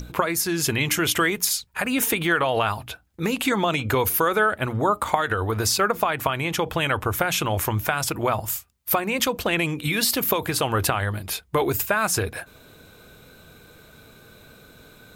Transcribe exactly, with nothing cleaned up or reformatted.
prices and interest rates? How do you figure it all out? Make your money go further and work harder with a certified financial planner professional from Facet Wealth. Financial planning used to focus on retirement, but with Facet,